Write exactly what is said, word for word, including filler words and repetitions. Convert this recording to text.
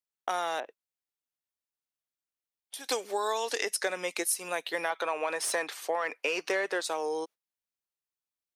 uh, to the world, it's going to make it seem like you're not going to want to send foreign aid there. There's a